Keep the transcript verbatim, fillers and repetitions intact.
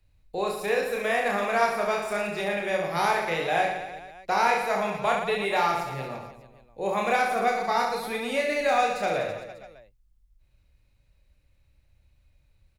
ओ salesman हमरा सभक संग जेहन व्यवहार कयलक ताहिसँ हम बड्ड निराश भेलहुँ। ओ हमरा सभक बात सुनिए नहि रहल छलथि।